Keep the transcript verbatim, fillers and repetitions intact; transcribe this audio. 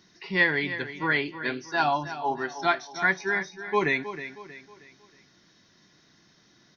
carried the freight themselves over such treacherous footing